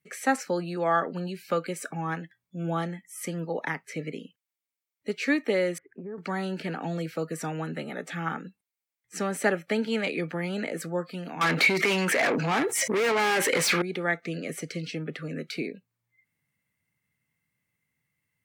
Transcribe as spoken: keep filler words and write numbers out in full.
successful you are when you focus on one single activity. The truth is, your brain can only focus on one thing at a time. So instead of thinking that your brain is working on two things at once, realize it's redirecting its attention between the two.